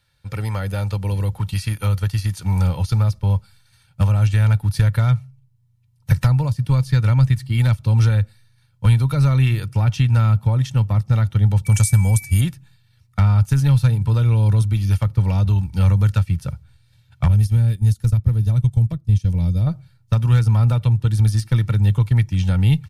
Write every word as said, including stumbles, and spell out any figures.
Prvý Majdan to bolo v roku dvetisícosemnásť po vražde Jana Kuciaka. Tak tam bola situácia dramaticky iná v tom, že oni dokázali tlačiť na koaličného partnera, ktorým bol v tom čase Most Hit, a cez neho sa im podarilo rozbiť de facto vládu Roberta Fica. Ale my sme dneska za prvé ďaleko kompaktnejšia vláda, za druhé s mandátom, ktorý sme získali pred niekoľkými týždňami,